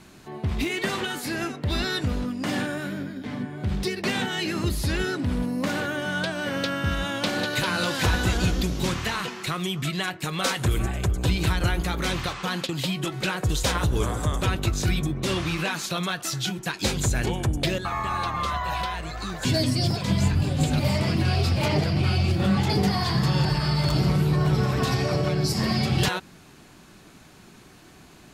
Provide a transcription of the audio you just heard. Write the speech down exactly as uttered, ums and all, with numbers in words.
Hiduplah sepenuhnya, dirgahayu semua. Kalau kata itu kota, kami binatang madun. Lihat rangkap-rangkap pantun hidup beratus tahun. Bangkit seribu perwira, selamat sejuta insan. Gelap dalam matahari ini.